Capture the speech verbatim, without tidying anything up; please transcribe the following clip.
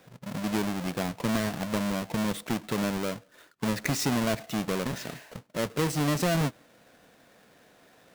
videoludica, come abbiamo come ho scritto nel come scrissi nell'articolo. Esatto. Ho preso in esempio